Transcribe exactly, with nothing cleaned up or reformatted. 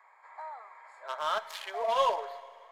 O's. Uh-huh, two O's.